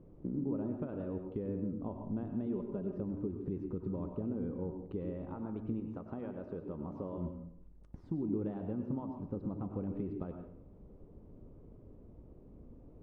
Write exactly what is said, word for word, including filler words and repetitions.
går han ju före och ja, med, med Jota liksom fullt frisk och tillbaka nu och ja, men vilken insats han gör dessutom. Alltså soloräden som avslutas som att han får en frispark